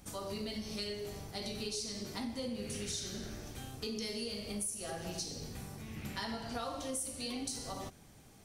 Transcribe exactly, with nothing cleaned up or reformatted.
for women health, education and their nutrition in Delhi and N C R region. I am a proud recipient of